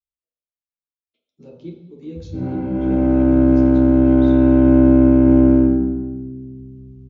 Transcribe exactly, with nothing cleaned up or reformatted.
L'equip podia accedir a un joc en aquestes proves.